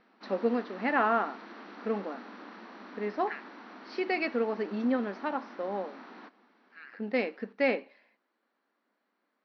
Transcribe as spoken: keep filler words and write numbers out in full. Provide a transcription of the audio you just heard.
적응을 좀 해라. 그런 거야. 그래서 시댁에 들어가서 이 년을 살았어. 근데 그때